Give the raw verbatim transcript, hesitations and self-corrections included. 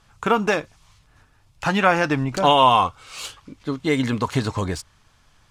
그런데 단일화해야 됩니까? 어, 좀 얘기를 좀 더 계속하겠습니다.